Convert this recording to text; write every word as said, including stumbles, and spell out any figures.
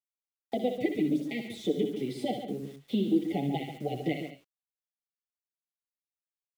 But Pippin was absolutely certain he would come back one day.